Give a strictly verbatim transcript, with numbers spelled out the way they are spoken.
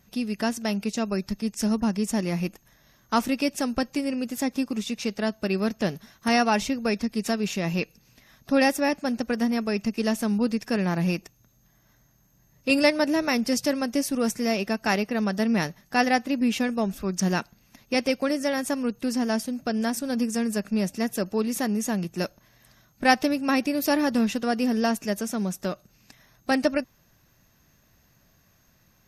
की विकास बँकेच्या बैठकीत सहभागी झाले आहेत. आफ्रिकेत संपत्ती निर्मितीसाठी कृषी क्षेत्रात परिवर्तन हा या वार्षिक बैठकीचा विषय आहे. थोड्याच वेळात पंतप्रधान या बैठकीला संबोधित करणार आहेत. इंग्लंडमधल्या मँचेस्टरमध्ये सुरू असलेल्या एका कार्यक्रमादरम्यान काल रात्री भीषण बॉम्बस्फोट झाला. यात एकोणीस जणांचा मृत्यू झाला असून पन्नासहून अधिक जण जखमी असल्याचं पोलिसांनी सांगितलं. प्राथमिक माहितीनुसार हा दहशतवादी हल्ला असल्याचं समजतं. पंतप्रधान